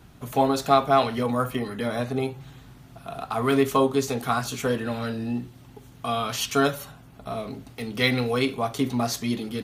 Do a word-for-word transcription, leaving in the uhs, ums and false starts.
Performance Compound with Yo Murphy and Riddell Anthony. Uh, I really focused and concentrated on uh, strength um, and gaining weight while keeping my speed and getting